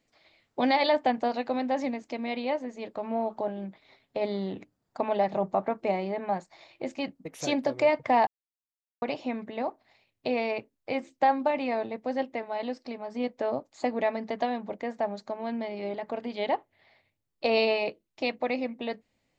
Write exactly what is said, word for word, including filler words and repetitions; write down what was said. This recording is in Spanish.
Una de las tantas recomendaciones que me harías es ir como con el, como la ropa apropiada y demás. Es que siento que Exactamente. acá, por ejemplo, eh, es tan variable pues el tema de los climas y de todo, seguramente también porque estamos como en medio de la cordillera, eh, que por ejemplo